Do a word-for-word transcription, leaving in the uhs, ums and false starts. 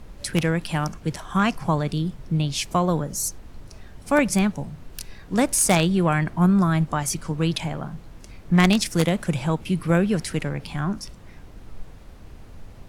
Twitter account with high-quality niche followers. For example, let's say you are an online bicycle retailer. Manage Flitter could help you grow your Twitter account